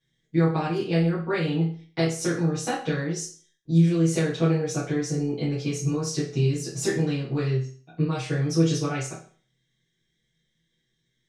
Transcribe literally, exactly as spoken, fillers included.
your body and your brain at certain receptors, usually serotonin receptors in, in the case of most of these, certainly with mushrooms, which is what I